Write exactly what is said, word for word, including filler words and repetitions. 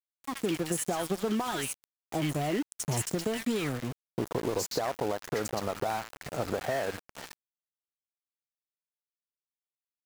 back into the cells of the mice, and then tested their hearing. We put little scalp electrodes on the back of the head,